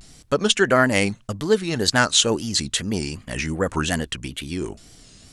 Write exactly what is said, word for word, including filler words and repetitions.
But Mister Darnay, oblivion is not so easy to me as you represent it to be to you.